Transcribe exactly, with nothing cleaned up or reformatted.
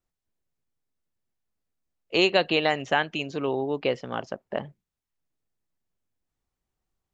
एक अकेला इंसान तीन सौ लोगों को कैसे मार सकता है?